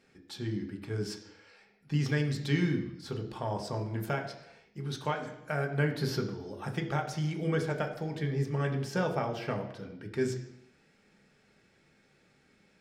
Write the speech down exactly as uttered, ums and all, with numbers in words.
too, because these names do sort of pass on. And in fact, it was quite uh, noticeable. I think perhaps he almost had that thought in his mind himself, Al Sharpton, because